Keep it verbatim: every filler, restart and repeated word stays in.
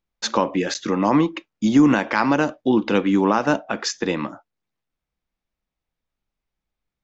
telescopi astronòmic i una càmera ultraviolada extrema.